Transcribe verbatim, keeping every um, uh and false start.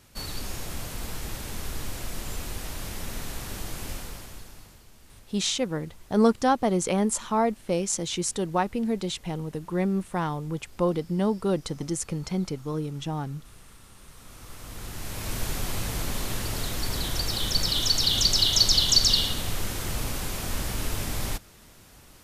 He shivered and looked up at his aunt's hard face as she stood wiping her dishpan with a grim frown which boded no good to the discontented William John.